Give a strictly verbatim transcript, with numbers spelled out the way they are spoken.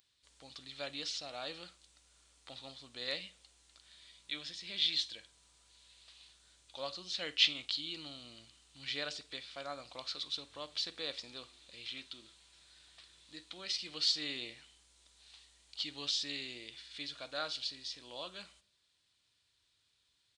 ponto livraria saraiva ponto com ponto br e você se registra. Coloca tudo certinho aqui, não, não gera C P F, faz nada não, coloca o seu, seu próprio C P F, entendeu? R G e tudo. Depois que você que você fez o cadastro, você se loga